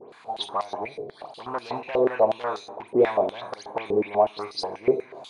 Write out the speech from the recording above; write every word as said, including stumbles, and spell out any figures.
ரொம்ப லென்த்தாக ரொம்ப குட்டியாக வரல.